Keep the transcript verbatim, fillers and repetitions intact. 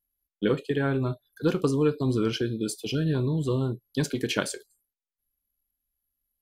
легкий реально, который позволит нам завершить это достижение, ну, за несколько часиков.